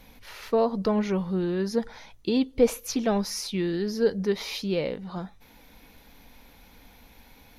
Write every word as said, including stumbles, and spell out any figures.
fort dangereuse et pestilentieuse de fièvre.